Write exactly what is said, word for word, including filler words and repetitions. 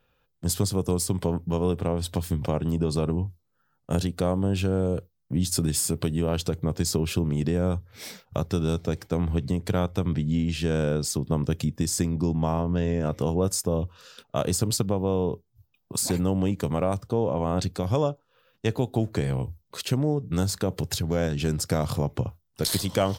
My jsme se o toho bavili právě s Puffym pár dní dozadu a říkáme, že víš co, když se podíváš tak na ty social media a teda, tak tam hodněkrát tam vidíš, že jsou tam taky ty single mámy a tohleto. A i jsem se bavil s jednou mojí kamarádkou a ona říkala, hele, jako koukej, jo, k čemu dneska potřebuje ženská chlapa? Tak říkám,